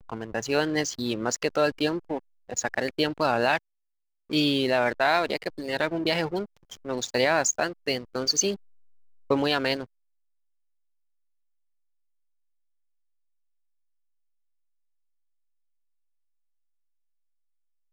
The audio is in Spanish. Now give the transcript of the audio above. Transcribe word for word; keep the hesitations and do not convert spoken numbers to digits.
recomendaciones y más que todo el tiempo, de sacar el tiempo de hablar. Y la verdad, habría que planear algún viaje juntos, me gustaría bastante, entonces sí, fue muy ameno.